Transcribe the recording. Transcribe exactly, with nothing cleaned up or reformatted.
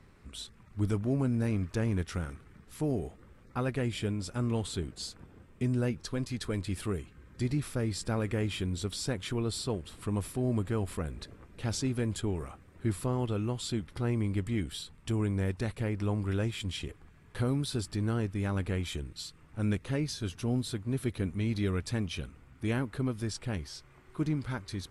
with a woman named Dana Tran. four. Allegations and lawsuits. In late twenty twenty-three, Diddy faced allegations of sexual assault from a former girlfriend, Cassie Ventura, who filed a lawsuit claiming abuse during their decade-long relationship. Combs has denied the allegations, and the case has drawn significant media attention. The outcome of this case could impact his